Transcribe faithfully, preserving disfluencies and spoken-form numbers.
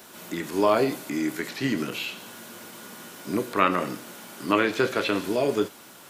i vllai i viktimës nuk pranon. Në realitet ka qenë vllau dhe